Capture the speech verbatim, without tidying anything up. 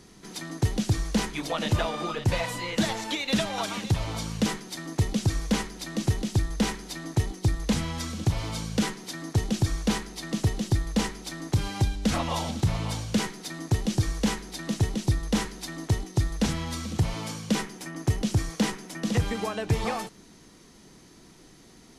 You wanna know who the best is? Let's get it on. Come on. If you wanna be young.